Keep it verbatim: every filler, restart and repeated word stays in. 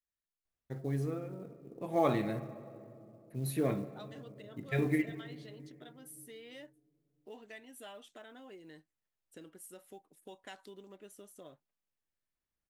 a coisa role, né? Funcione. Ao mesmo E tempo, pelo que é mais gente para você organizar os Paranauê, né? Você não precisa fo- focar tudo numa pessoa só.